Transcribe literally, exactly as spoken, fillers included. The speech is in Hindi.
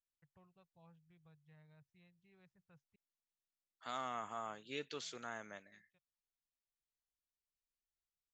पेट्रोल का कॉस्ट भी बच जाएगा। सीएनजी वैसे सस्ती हाँ हाँ, ये तो सुना है मैंने।